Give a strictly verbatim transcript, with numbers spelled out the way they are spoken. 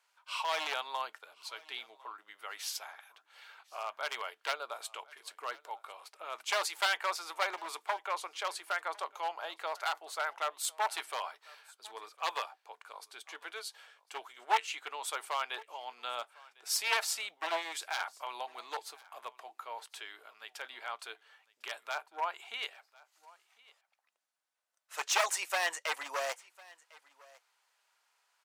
Highly unlike them, so Dean will probably be very sad. Uh, but anyway, don't let that stop you. It's a great podcast. Uh, the Chelsea Fancast is available as a podcast on chelsea fancast dot com, Acast, Apple, SoundCloud, and Spotify, as well as other podcast distributors. Talking of which, you can also find it on uh, the C F C Blues app, along with lots of other podcasts too, and they tell you how to get that right here. For Chelsea fans everywhere,